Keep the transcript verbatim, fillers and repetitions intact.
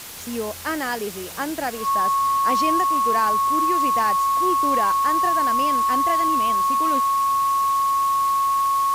Anàlisi, entrevistes, agenda cultural, curiositats, cultura, entreteniment, entreteniment, psicologia...